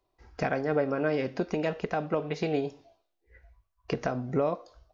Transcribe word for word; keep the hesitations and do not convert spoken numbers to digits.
Caranya bagaimana? Yaitu tinggal kita blok di sini. Kita blok